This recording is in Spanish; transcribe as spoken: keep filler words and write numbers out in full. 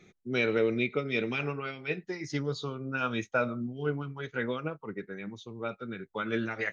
Me reuní con mi hermano nuevamente, hicimos una amistad muy, muy, muy fregona porque teníamos un rato en el cual él había